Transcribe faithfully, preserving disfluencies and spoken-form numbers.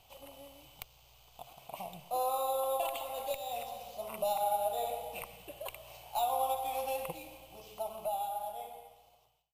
Oh, I wanna dance with somebody. I wanna feel the heat with somebody.